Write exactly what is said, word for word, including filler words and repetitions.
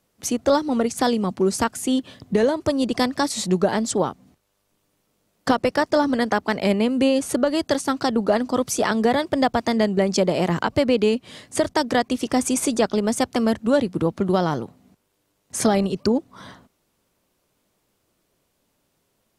telah memeriksa lima puluh saksi dalam penyidikan kasus dugaan suap. K P K telah menetapkan N M B sebagai tersangka dugaan korupsi anggaran pendapatan dan belanja daerah A P B D serta gratifikasi sejak lima September dua ribu dua puluh dua lalu. Selain itu,